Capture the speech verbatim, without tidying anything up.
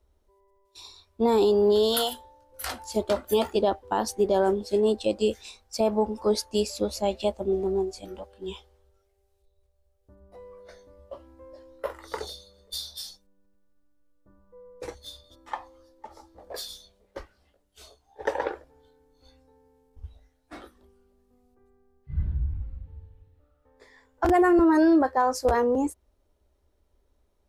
Nah, ini sendoknya tidak pas di dalam sini, jadi saya bungkus tisu saja teman-teman sendoknya. Oke teman-teman, bakal suami